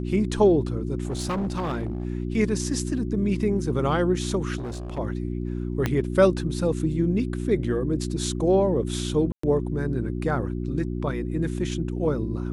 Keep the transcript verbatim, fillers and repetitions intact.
He told her that for some time he had assisted at the meetings of an Irish Socialist party, where he had felt himself a unique figure amidst a score of sober workmen in a garret lit by an inefficient oil lamp.